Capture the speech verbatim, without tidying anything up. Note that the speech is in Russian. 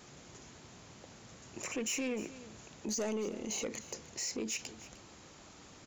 включи в зале эффект свечки